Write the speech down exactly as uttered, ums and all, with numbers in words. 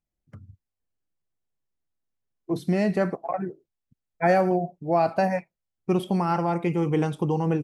उसमें जब और आया वो वो आता है, फिर उसको मार वार के जो विलन्स को दोनों मिल